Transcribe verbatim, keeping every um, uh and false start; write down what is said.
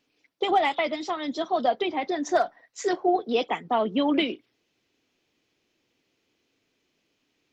对未来拜登上任之后的对台政策似乎也感到忧虑。